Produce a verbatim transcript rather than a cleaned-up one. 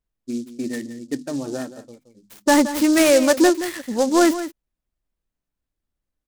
Peach period में कितना मज़ा आता था उसमें। सच में मतलब वो वो